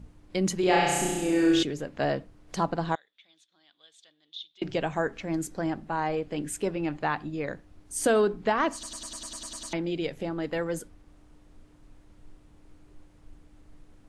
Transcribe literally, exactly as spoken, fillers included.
into the I C U. She was at the top of the heart transplant list, and then she did get a heart transplant by Thanksgiving of that year. So that's my immediate family. There was